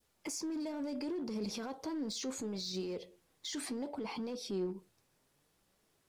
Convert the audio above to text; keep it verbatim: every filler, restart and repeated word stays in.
Asmi lliɣ d agrud helkeɣ aṭṭan n ṣṣuf mejjir, cuffen akk leḥnak-iw.